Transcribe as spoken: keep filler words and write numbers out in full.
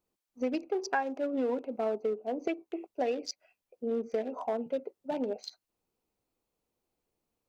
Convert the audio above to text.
The victims are interviewed about the events that took place in their haunted venues.